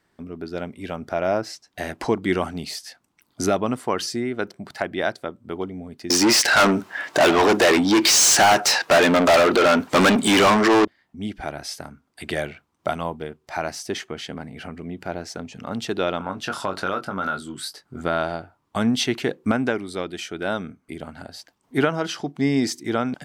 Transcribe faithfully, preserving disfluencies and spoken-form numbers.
رو بذارم ایران پرست پر بیراه نیست. زبان فارسی و طبیعت و به قولی محیط زیست هم در واقع در یک سطح برای من قرار دارن و من ایران رو میپرستم. اگر بنا به پرستش باشه من ایران رو میپرستم، چون آنچه دارم، آنچه خاطرات من از اوست و آنچه که من در او زاده شدم ایران هست. ایران حالش خوب نیست، ایران